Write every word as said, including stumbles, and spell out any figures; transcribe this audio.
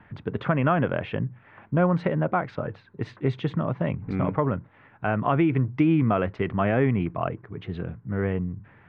But the twenty-niner version, no one's hitting their backsides. It's it's just not a thing. It's mm. not a problem. Um, I've even demulleted my own e-bike, which is a Marin